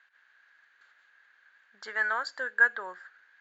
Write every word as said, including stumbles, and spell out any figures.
девяностых годов